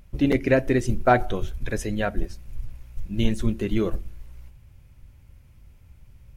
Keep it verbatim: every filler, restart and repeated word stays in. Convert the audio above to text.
No tiene cráteres impactos reseñables, ni en su interior.